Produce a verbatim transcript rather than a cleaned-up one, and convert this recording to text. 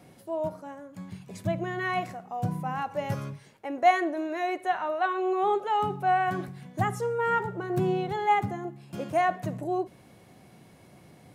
volgen. Ik spreek mijn eigen alfabet en ben de meute al lang ontlopen. Laat ze maar op manieren letten, ik heb de broek